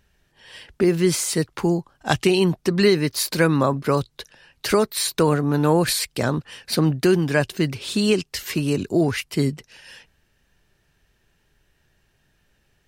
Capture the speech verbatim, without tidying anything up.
Beviset på att det inte blivit strömavbrott trots stormen och åskan som dundrat vid helt fel årstid